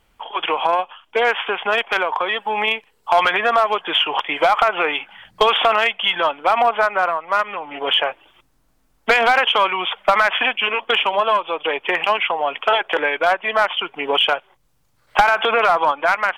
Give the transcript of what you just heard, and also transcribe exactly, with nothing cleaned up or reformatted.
خودروها به استثنای پلاک‌های بومی حاملین مواد سوختی و غذایی به استان‌های گیلان و مازندران ممنوع میباشد. محور چالوس و مسیر جنوب به شمال آزادراه تهران شمال تا اطلاع بعدی مسدود میباشد. تردد روان در مسیر